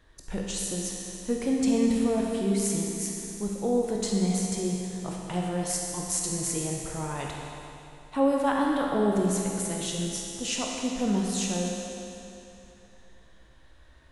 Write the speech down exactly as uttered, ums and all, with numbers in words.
Purchasers who contend for a few cents with all the tenacity of avarice, obstinacy and pride. However, under all these vexations, the shopkeeper must show